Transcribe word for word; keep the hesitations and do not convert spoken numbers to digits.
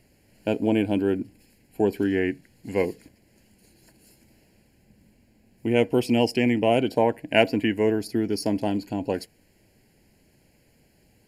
at one eight hundred, four three eight, vote. We have personnel standing by to talk absentee voters through this sometimes complex